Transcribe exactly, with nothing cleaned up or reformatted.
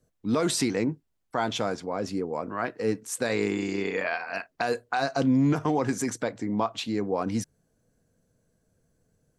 low ceiling franchise-wise year one, right? It's they uh, uh, uh, no one is expecting much year one. He's